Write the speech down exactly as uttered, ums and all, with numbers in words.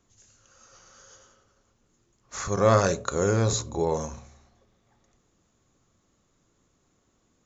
фрай кс го